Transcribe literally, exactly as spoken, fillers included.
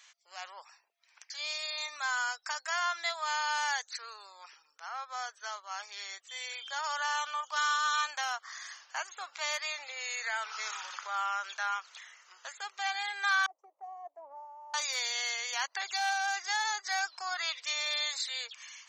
baruha shima Kagame wacu babaza abahetsi gahorana u Rwanda asuperi nirambe mu Rwanda asuperi natutaduhaye yatugejeje kuri byinshi